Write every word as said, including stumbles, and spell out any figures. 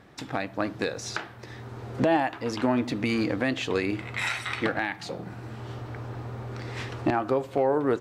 to pipe like this. That is going to be eventually your axle. Now go forward with